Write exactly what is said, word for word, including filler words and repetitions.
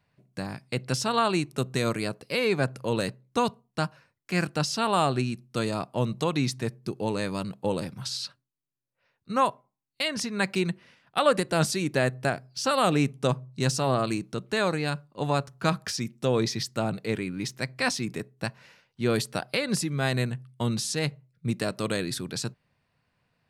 että salaliittoteoriat eivät ole totta, kerta salaliittoja on todistettu olevan olemassa. No, ensinnäkin aloitetaan siitä, että salaliitto ja salaliittoteoria ovat kaksi toisistaan erillistä käsitettä, joista ensimmäinen on se, mitä todellisuudessa